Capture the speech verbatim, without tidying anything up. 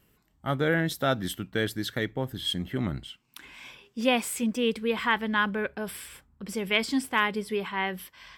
Are there any studies to test this hypothesis in humans? Yes, indeed. We have a number of observation studies. We have